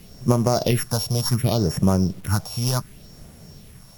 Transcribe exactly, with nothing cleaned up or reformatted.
Man war echt das Mädchen für alles. Man hat hier